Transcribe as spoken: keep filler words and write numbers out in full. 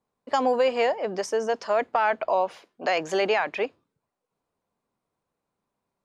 Come over here, if this is the third part of the axillary artery,